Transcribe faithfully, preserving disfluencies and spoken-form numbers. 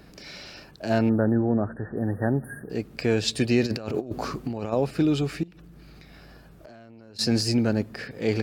En ben nu woonachtig in Gent. Ik uh, studeerde daar ook moraalfilosofie. En uh, sindsdien ben ik eigenlijk